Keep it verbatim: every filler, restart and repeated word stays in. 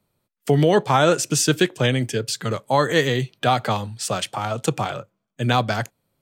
For more pilot-specific planning tips, go to R A A dot com slash pilot to pilot. And now back.